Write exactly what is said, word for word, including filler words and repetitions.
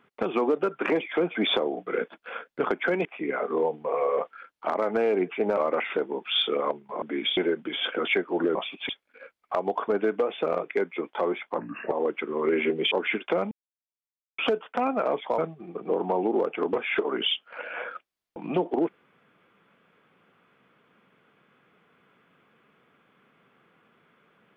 და ზოგადად დღეს ჩვენს ვისაუბრეთ. ეხლა ჩვენი ხია რომ არანაირი წინა არ არსებობს ამ ბიზნესების ხელშეკრულების ამოქმედებასა, კერძო თავისუფალ სავაჭრო რეჟიმის კავშირთან, რუსეთთან, სხვა ნორმალურ ვაჭრობას შორის. ნუ